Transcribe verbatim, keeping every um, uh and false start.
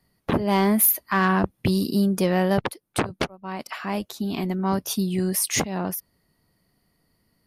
Plans are being developed to provide hiking and multi-use trails.